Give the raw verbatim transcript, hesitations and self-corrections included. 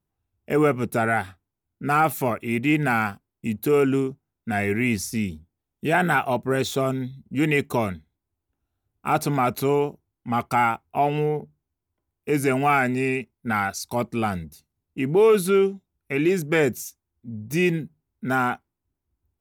ewepụtara n'afọ iri na itoolu na iri isii, ya na Operation Unicorn, atụmatụ maka ọnwụ eze nwanyị na Scotland. Igbe ozu Elizabeth dị na